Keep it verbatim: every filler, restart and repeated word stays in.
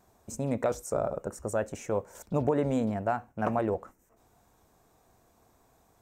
С ними, кажется, так сказать, еще, ну, более-менее, да, нормалек.